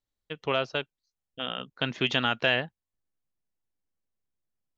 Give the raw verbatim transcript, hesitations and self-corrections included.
थोड़ा सा कंफ्यूजन आता है।